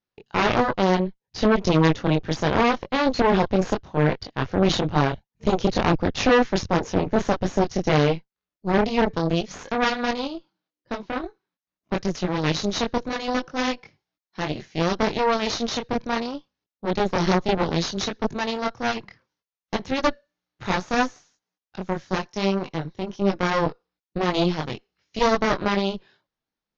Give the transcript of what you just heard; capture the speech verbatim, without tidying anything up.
I R N to redeem your twenty percent off, and you're helping support Affirmation Pod. Thank you to Awkward True for sponsoring this episode today. Where do your beliefs around money come from? What does your relationship with money look like? How do you feel about your relationship with money? What does a healthy relationship with money look like? And through the process of reflecting and thinking about money, how they feel about money,